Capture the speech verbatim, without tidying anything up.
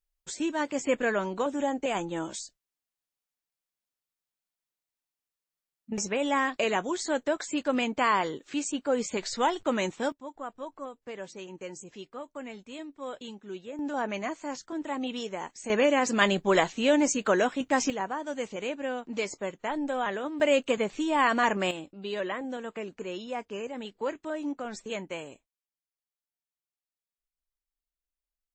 exclusiva que se prolongó durante años. Desvela, el abuso tóxico mental, físico y sexual comenzó poco a poco, pero se intensificó con el tiempo, incluyendo amenazas contra mi vida, severas manipulaciones psicológicas y lavado de cerebro, despertando al hombre que decía amarme, violando lo que él creía que era mi cuerpo inconsciente.